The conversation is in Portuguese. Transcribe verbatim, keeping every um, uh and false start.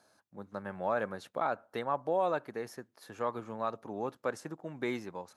muito na memória, mas tipo, ah, tem uma bola que daí você, você joga de um lado pro outro, parecido com um beisebol,